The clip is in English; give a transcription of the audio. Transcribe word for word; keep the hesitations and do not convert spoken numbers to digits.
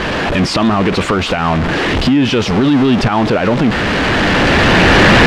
and somehow gets a first down. He is just really, really talented. I don't think